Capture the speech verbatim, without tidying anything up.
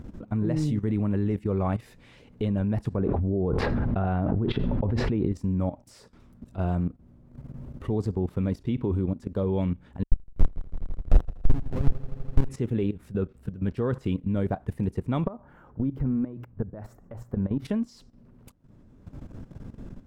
unless mm. you really want to live your life in a metabolic ward, uh, which obviously is not um, plausible for most people who want to go on and relatively for the for the majority know that definitive number. We can make the best estimations